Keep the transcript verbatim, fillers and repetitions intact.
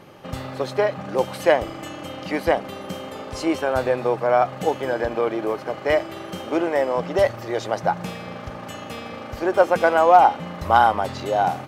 そしてろくせん、きゅうせん、小さな電動から大きな電動リールを使ってブルネイの沖で釣りをしました。釣れた魚はマアマチや